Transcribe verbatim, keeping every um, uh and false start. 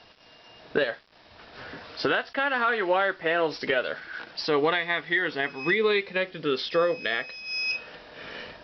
There. So that's kind of how you wire panels together. So what I have here is I have a relay connected to the strobe neck.